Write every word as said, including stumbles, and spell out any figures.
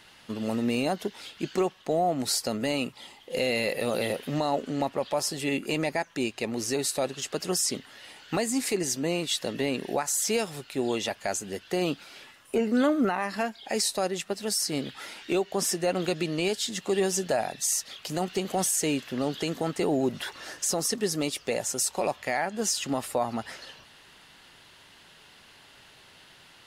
do monumento e propomos também é, é, uma, uma proposta de M H P, que é Museu Histórico de Patrocínio. Mas infelizmente também o acervo que hoje a casa detém, ele não narra a história de Patrocínio. Eu considero um gabinete de curiosidades, que não tem conceito, não tem conteúdo. São simplesmente peças colocadas de uma forma